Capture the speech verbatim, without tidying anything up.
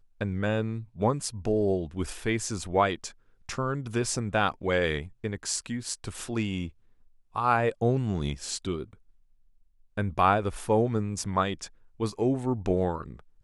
and men, once bold with faces white, turned this and that way in excuse to flee. I only stood, and by the foeman's might was overborne,